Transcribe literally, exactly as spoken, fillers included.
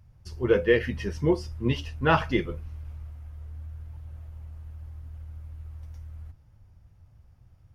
oder Defätismus nicht nachgeben.